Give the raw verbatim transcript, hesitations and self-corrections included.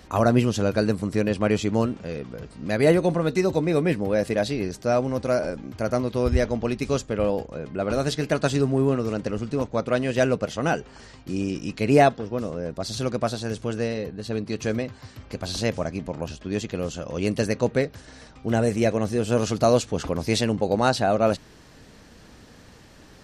Ahora mismo es el alcalde en funciones, Mario Simón. Eh, me había yo comprometido conmigo mismo, voy a decir así. Está uno tra- tratando todo el día con políticos, pero eh, la verdad es que el trato ha sido muy bueno durante los últimos cuatro años ya en lo personal. Y, y quería, pues bueno, eh, pasase lo que pasase después de, de ese veintiocho eme, que pasase por aquí, por los estudios, y que los oyentes de COPE, una vez ya conocidos esos resultados, pues conociesen un poco más. Ahora